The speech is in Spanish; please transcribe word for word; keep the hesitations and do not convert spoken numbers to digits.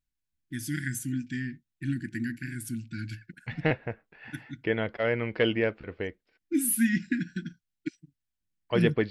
eso resulte en lo que tenga que resultar. Que no acabe nunca el día perfecto. Sí. Oye, pues